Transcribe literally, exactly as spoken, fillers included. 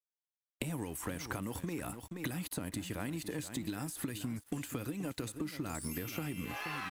Aerofresh kann noch mehr. Gleichzeitig reinigt es die Glasflächen und verringert das Beschlagen der Scheiben.